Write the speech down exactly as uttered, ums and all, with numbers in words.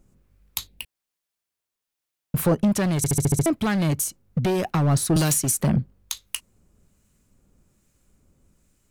for internet. Seven planets dey our solar system.